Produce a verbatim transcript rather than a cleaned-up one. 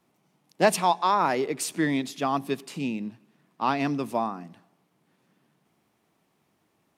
That's how I experienced John fifteen, I am the vine.